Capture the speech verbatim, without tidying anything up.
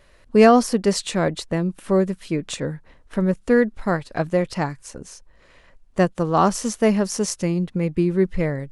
We also discharge them for the future from a third part of their taxes, that the losses they have sustained may be repaired,